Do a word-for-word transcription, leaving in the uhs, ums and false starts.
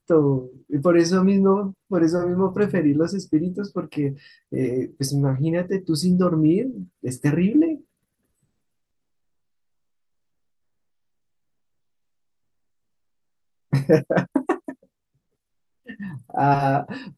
Todo. Y por eso mismo, por eso mismo preferí los espíritus, porque, eh, pues imagínate tú sin dormir, es terrible. Ah,